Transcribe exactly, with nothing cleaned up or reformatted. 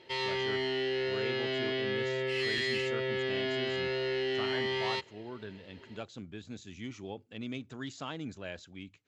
pressure, we're able to, in this crazy circumstances, and try and plod forward and, and conduct some business as usual. And he made three signings last week